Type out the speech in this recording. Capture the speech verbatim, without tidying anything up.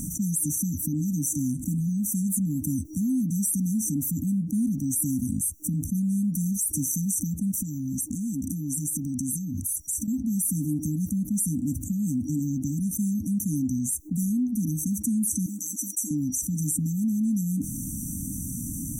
Choose the site for Metastar and Whole Foods Market. They're a destination for unbeatable savings, from premium gifts to show-stopping flowers and irresistible desserts. Start by saving thirty-three percent with Prime on our body care and candies. Then get a fifteen step gift of choice for just nine ninety-nine.